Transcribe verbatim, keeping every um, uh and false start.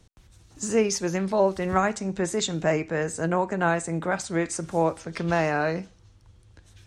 Zeiss was involved in writing position papers and organising grassroots support for Kameo.